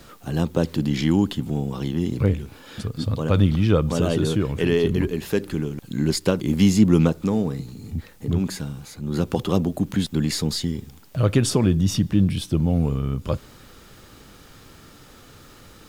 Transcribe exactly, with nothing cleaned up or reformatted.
à l'impact des J O qui vont arriver. Oui, le, ça, ça voilà. Pas négligeable, voilà, ça, c'est le, sûr. Et le, et, le, et le fait que le, le stade est visible maintenant, et, et donc ça, ça nous apportera beaucoup plus de licenciés. Alors, quelles sont les disciplines, justement, euh, pratiques ?